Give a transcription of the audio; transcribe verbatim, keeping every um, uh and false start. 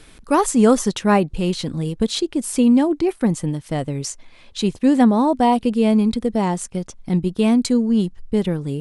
Graciosa tried patiently, but she could see no difference in the feathers. She threw them all back again into the basket and began to weep bitterly.